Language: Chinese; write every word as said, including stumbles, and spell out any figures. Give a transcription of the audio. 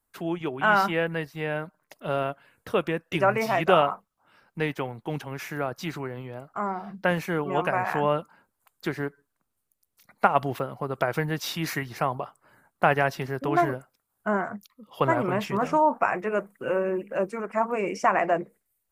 出有一些那些、嗯、呃特别顶级的那种工程师啊、技术人员。嗯，但是我敢说，就是大部分或者百分之七十以上吧，大家其实都是嗯混来混去的。那你们什么时候把这个呃呃就是开会下来的